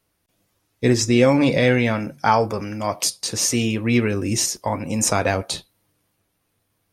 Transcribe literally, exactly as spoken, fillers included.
It is the only Ayreon album not to see re-release on Inside Out.